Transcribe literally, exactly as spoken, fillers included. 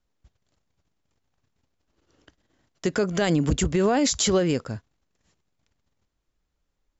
ты когда-нибудь убиваешь человека